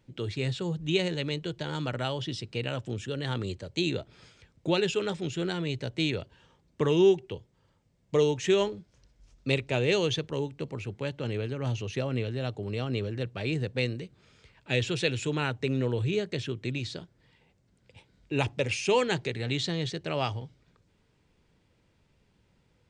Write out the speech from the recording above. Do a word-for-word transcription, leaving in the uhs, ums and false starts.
Entonces, esos diez elementos están amarrados, si se quiere, a las funciones administrativas. ¿Cuáles son las funciones administrativas? Producto, producción, mercadeo de ese producto, por supuesto, a nivel de los asociados, a nivel de la comunidad, a nivel del país, depende. A eso se le suma la tecnología que se utiliza, las personas que realizan ese trabajo